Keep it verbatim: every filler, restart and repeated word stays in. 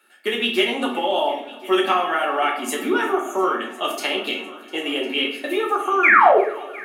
Going to be getting the ball for the Colorado Rockies. Have you ever heard of tanking in the N B A? Have you ever heard